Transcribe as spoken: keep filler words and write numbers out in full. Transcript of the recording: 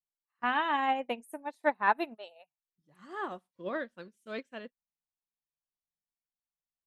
Hi, thanks so much for having me. Yeah, of course. I'm so excited.